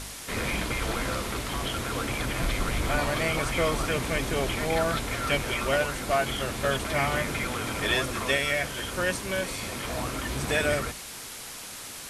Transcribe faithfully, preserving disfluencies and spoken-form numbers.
Uh, my name is Cold Steel twenty-two oh four. Attempting weather spotting for the first time. It is the day after Christmas. Instead of